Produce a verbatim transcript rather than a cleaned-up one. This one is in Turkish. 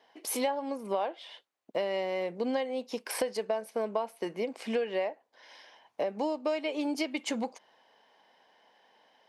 Silahımız var. Eee, bunların ilki kısaca ben sana bahsedeyim. Flore. Eee, bu böyle ince bir çubuk